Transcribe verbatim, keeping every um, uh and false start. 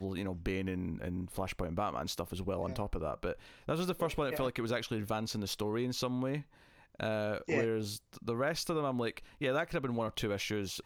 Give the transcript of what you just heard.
you know, Bane and, and Flashpoint and Batman stuff as well yeah. on top of that. But that was the first one that yeah. felt like it was actually advancing the story in some way. Uh, yeah. Whereas the rest of them, I'm like, yeah, that could have been one or two issues.